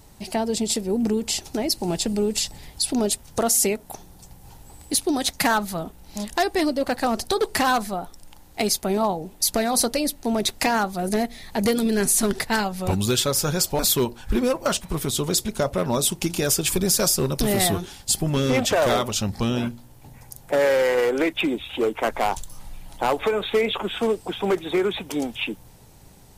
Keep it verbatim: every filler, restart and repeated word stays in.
No mercado a gente vê o Brut, né? Espumante Brut, espumante Prosecco, espumante Cava. Hum. Aí eu perguntei o Cacau ontem, todo Cava é espanhol? Espanhol só tem espumante Cava, né? A denominação Cava. Vamos deixar essa resposta. Primeiro, acho que o professor vai explicar para nós o que, que é essa diferenciação, né, professor? É. Espumante, então, Cava, champanhe. É, Letícia e Cacá, tá? O francês costuma, costuma dizer o seguinte: